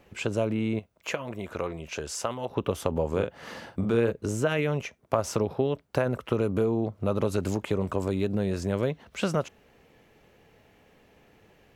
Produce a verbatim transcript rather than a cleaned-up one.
Wyprzedzali ciągnik rolniczy, samochód osobowy, by zająć pas ruchu, ten, który był na drodze dwukierunkowej jednojezdniowej, przeznaczony